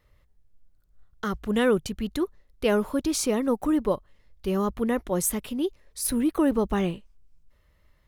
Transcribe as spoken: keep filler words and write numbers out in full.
আপোনাৰ অ' টি পিটো তেওঁৰ সৈতে শ্বেয়াৰ নকৰিব। তেওঁ আপোনাৰ পইচাখিনি চুৰি কৰিব পাৰে।